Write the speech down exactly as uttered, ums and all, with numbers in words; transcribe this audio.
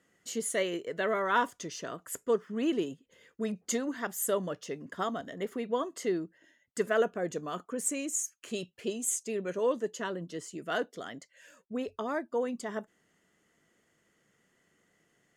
You say there are aftershocks, but really we do have so much in common. And if we want to develop our democracies, keep peace, deal with all the challenges you've outlined, we are going to have